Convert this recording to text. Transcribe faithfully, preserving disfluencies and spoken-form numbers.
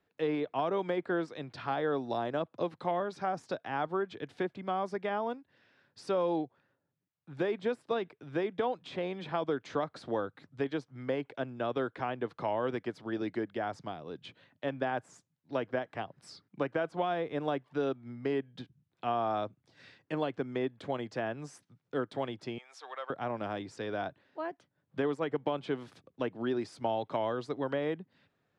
a automaker's entire lineup of cars has to average at fifty miles a gallon. So they just like, they don't change how their trucks work. They just make another kind of car that gets really good gas mileage. And that's like, that counts. Like, that's why in like the mid, uh, in like the mid twenty tens or twenty teens or whatever, I don't know how you say that. What? There was like a bunch of like really small cars that were made.